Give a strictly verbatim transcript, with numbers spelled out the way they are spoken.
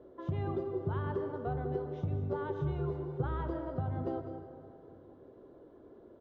Shoe flies in the buttermilk, shoe fly, shoe flies in the buttermilk.